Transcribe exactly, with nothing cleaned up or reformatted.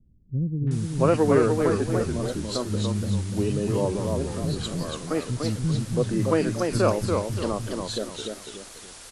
Whenever we were acquainted with something, we made all the differences from our acquaintance, but the acquaintance itself cannot be accepted.